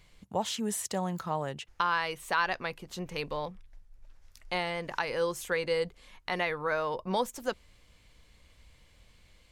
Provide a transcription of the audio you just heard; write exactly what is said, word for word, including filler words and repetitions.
while she was still in college. I sat at my kitchen table and I illustrated and I wrote most of the